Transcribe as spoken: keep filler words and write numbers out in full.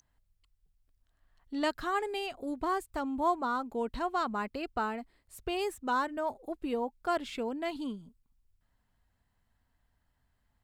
લખાણને ઊભા સ્તંભોમાં ગોઠવવા માટે પણ સ્પેસબારનો ઉપયોગ કરશો નહીં.